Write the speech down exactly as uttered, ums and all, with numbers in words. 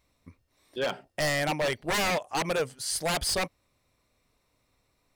Yeah. And I'm like, well, I'm going to slap some